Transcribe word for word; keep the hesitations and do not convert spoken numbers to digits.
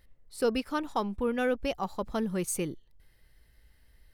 ছবিখন সম্পূৰ্ণৰূপে অসফল হৈছিল।